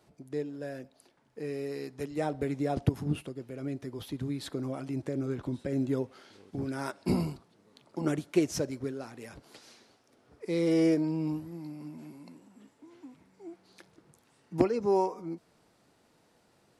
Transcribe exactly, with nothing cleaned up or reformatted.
del, eh, degli alberi di alto fusto che veramente costituiscono all'interno del compendio una, una ricchezza di quell'area. E, mh, volevo